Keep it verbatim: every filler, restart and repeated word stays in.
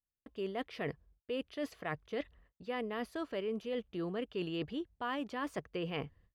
के लक्षण पेट्रस फ्रैक्चर या नासोफेरिंजियल ट्यूमर के लिए भी पाए जा सकते हैं।